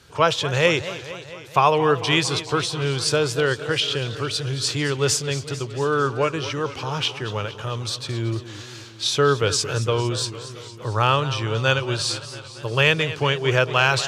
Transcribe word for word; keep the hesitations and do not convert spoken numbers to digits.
Question, hey, follower of Jesus, person who says they're a Christian, person who's here listening to the word, what is your posture when it comes to service and those around you? And then it was the landing point we had last